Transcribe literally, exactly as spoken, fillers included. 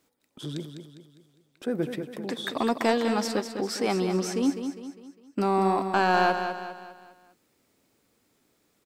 Čo je väčšie? Tak ono každý má svoje plusy a mínusy. No a